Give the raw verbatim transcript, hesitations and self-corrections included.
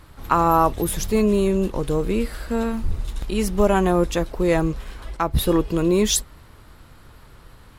A u suštini od ovih izbora ne očekujem apsolutno ništa.